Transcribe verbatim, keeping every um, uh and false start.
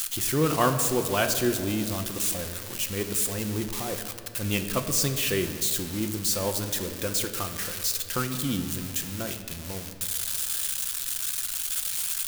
He threw an armful of last year's leaves onto the fire, which made the flame leap higher, and the encompassing shades to weave themselves into a denser contrast, turning eve into night in a moment.